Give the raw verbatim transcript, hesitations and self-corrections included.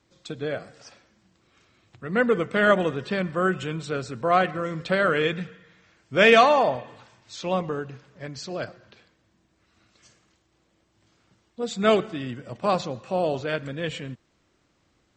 to death. Remember the parable of the ten virgins. As the bridegroom tarried, they all slumbered and slept. Let's note the Apostle Paul's admonition.